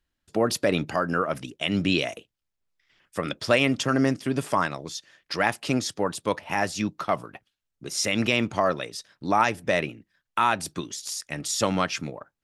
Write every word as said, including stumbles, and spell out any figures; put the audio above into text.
sports betting partner of the N B A. From the play-in tournament through the finals, DraftKings Sportsbook has you covered with same-game parlays, live betting, odds boosts, and so much more.